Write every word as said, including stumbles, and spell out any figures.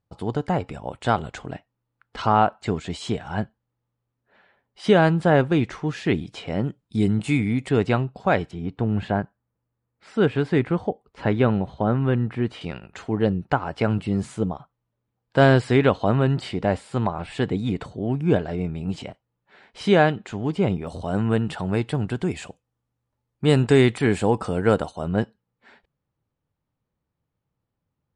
族的代表站了出来，他就是谢安。谢安在未出仕以前隐居于浙江会稽东山，四十岁之后才应桓温之请出任大将军司马。但随着桓温取代司马氏的意图越来越明显，谢安逐渐与桓温成为政治对手。面对炙手可热的桓温，